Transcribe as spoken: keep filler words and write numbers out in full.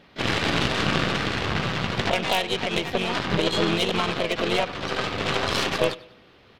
Front tyre की condition बिल्कुल नील मान करके चलिए आप।